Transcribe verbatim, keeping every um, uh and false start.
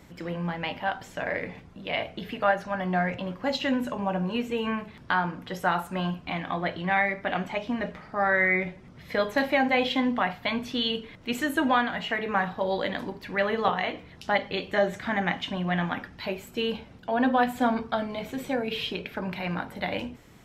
doing my makeup. So yeah, if you guys want to know any questions on what I'm using, um, just ask me and I'll let you know. But I'm taking the Pro Filter Foundation by Fenty. This is the one I showed in my haul and it looked really light, but it does kind of match me when I'm like pasty. I want to buy some unnecessary shit from Kmart today.